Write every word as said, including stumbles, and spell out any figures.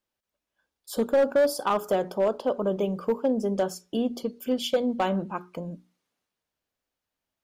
Zuckerguss auf der Torte oder den Kuchen sind das i-Tüpfelchen beim Backen.